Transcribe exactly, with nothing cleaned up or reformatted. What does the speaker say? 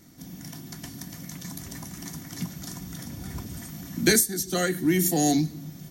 This historic reform